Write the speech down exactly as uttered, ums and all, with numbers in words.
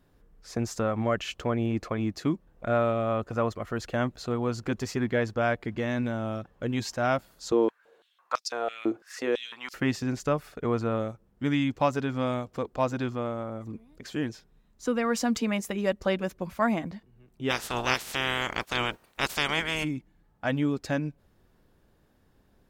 since the March twenty twenty-two, because uh, that was my first camp. So it was good to see the guys back again, uh, a new staff. So got to see uh, new faces and stuff. It was a really positive, uh, positive uh, experience. So there were some teammates that you had played with beforehand. Yeah. So last year, I played with. I say maybe I knew ten.